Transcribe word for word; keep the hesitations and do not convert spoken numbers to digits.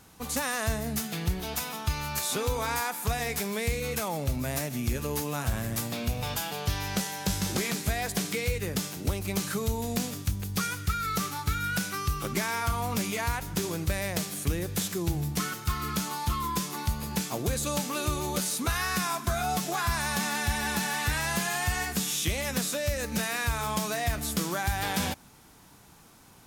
Time. So I flagged and made on that yellow line. Went past the gate at Winkin' Cool. A guy on a yacht doing backflip school. A whistle blew, a smile broke wide. Shannon said, now that's the ride.